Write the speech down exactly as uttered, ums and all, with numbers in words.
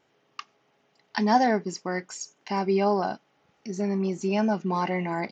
Another of his works, Fabiola, is in the Museum of Modern Art